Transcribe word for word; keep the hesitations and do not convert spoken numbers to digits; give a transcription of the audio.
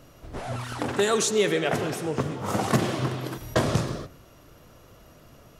To ja już nie wiem, jak to jest możliwe.